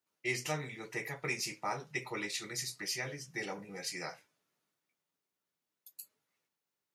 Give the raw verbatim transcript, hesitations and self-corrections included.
Es la biblioteca principal de colecciones especiales de la universidad.